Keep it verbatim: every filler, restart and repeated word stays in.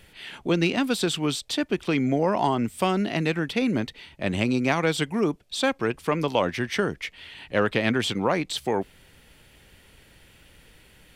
when the emphasis was typically more on fun and entertainment and hanging out as a group separate from the larger church. Erica Anderson writes for